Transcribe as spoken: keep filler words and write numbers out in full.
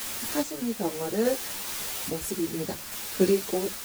사시미 덩어리 모습입니다. 그리고